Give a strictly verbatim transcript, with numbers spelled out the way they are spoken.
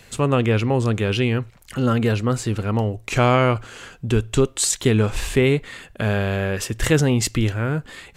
Souvent d'engagement aux engagés, hein. L'engagement, c'est vraiment au cœur de tout ce qu'elle a fait. Euh, c'est très inspirant.